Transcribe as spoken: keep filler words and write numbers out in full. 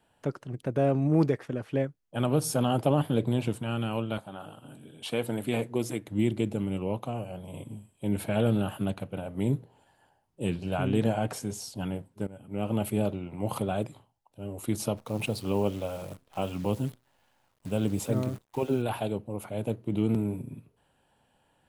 اكتر انت ده مودك في الافلام. انا بس انا طبعا احنا الاثنين شفناه. انا اقول لك انا شايف ان فيها جزء كبير جدا من الواقع، يعني ان فعلا احنا كبني ادمين اللي امم. علينا اكسس، يعني دماغنا فيها المخ العادي تمام، وفي السب كونشس اللي هو العقل الباطن، ده اللي بيسجل اه. كل حاجه بتمر في حياتك بدون